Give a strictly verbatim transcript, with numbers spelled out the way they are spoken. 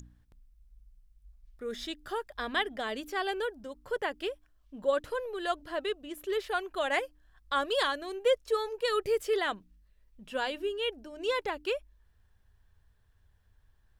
প্রশিক্ষক আমার গাড়ি চালানোর দক্ষতাকে গঠনমূলকভাবে বিশ্লেষণ করায় আমি আনন্দে চমকে উঠেছিলাম। ড্রাইভিংয়ের দুনিয়াটাকে